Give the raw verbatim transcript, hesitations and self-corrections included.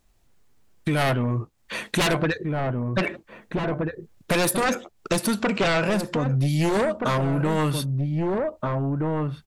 Claro, claro, pero, claro, pero, claro, pero, pero esto es, esto es porque ha pero esto es, esto es respondido a porque ha unos, respondido a unos